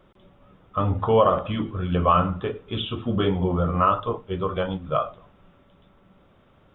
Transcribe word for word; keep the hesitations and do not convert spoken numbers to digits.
Ancora più rilevante, esso fu ben governato ed organizzato.